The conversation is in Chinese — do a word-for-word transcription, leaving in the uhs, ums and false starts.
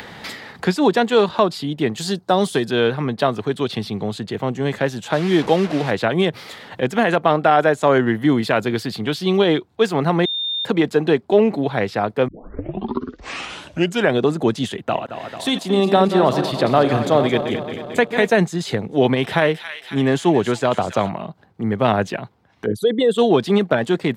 可是我这样就好奇一点，就是当随着他们这样子会做前行攻势，解放军会开始穿越宫古海峡，因为呃这边还是要帮大家再稍微 review 一下这个事情，就是因为为什么他们特别针对宫古海峡跟。因为这两个都是国际水道啊，所以今天刚刚金老师其实讲到一个很重要的一个点，在开战之前我没开，你能说我就是要打仗吗？你没办法讲，对，所以变成说我今天本来就可以